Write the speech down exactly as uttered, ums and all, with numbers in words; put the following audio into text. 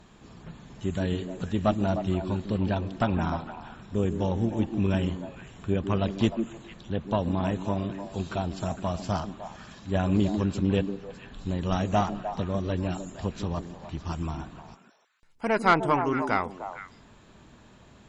ที่ได้ปฏิบัติหน้าที่ของตนอย่างตั้งหน้าโดยบ่ฮู้อึดเมื่อยเพื่อภารกิจและเป้าหมายขององค์การสหประชาชาติอย่างมีผลสำเร็จในหลายด้านตลอดระยะทศวรรษที่ผ่านมาพระราชทานทองรุ้นกล่าว